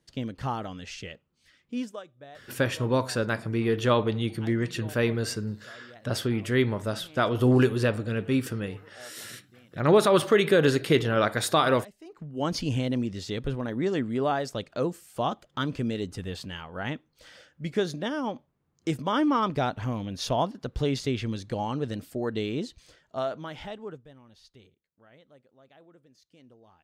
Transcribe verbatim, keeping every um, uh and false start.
game of card on this shit. He's like bad professional boxer, and that can be your job, and you can be rich and famous, and that's what you dream of. That's that was all it was ever going to be for me. And I was I was pretty good as a kid, you know. Like I started off. I think once he handed me the zip was when I really realized, like, oh fuck, I'm committed to this now, right? Because now, if my mom got home and saw that the PlayStation was gone within four days, uh, my head would have been on a stake, right? Like like I would have been skinned alive.